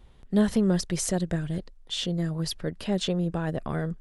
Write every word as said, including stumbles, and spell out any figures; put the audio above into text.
"Nothing must be said about it," she now whispered, catching me by the arm.